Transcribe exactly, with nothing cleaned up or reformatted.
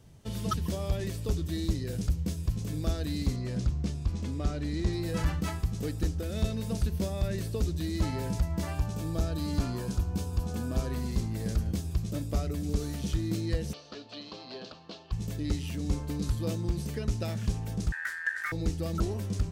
Não se faz todo dia. Maria, Maria. Oitenta anos não se faz todo dia. Maria, Maria. Amparo, hoje é seu dia e juntos vamos cantar com muito amor.